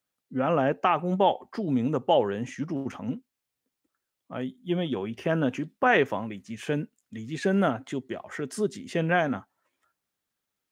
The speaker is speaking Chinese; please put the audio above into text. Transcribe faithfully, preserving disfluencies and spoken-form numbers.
原来大公报著名的报人徐铸成啊，因为有一天呢去拜访李济深，李济深呢就表示自己现在呢